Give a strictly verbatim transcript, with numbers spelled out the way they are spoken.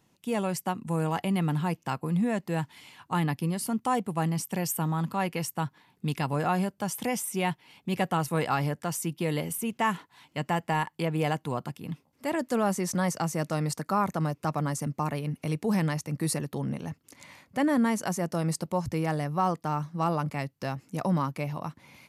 Kieloista voi olla enemmän haittaa kuin hyötyä, ainakin jos on taipuvainen stressaamaan kaikesta, mikä voi aiheuttaa stressiä, mikä taas voi aiheuttaa sikiölle sitä ja tätä ja vielä tuotakin. Tervetuloa siis naisasiatoimisto Kaartamo ja Tapanaisen pariin, eli puhenaisten kyselytunnille. Tänään naisasiatoimisto pohtii jälleen valtaa, vallankäyttöä ja omaa kehoa.